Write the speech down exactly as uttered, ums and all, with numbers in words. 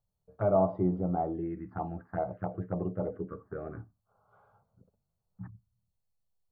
Però sì, i gemelli diciamo che c'è c'ha questa brutta reputazione.